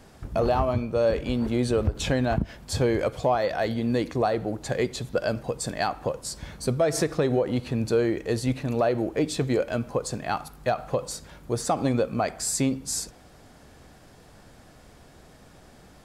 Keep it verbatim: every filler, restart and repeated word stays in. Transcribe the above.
allowing the end user or the tuner to apply a unique label to each of the inputs and outputs. So basically what you can do is you can label each of your inputs and out outputs with something that makes sense